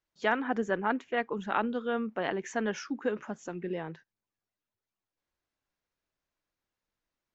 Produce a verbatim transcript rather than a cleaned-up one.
Jan hatte sein Handwerk unter anderem bei Alexander Schuke in Potsdam gelernt.